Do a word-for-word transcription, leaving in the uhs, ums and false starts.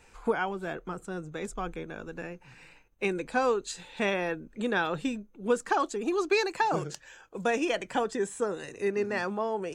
where I was at my son's baseball game the other day, and the coach had, you know, he was coaching. He was being a coach, but he had to coach his son. And in that moment,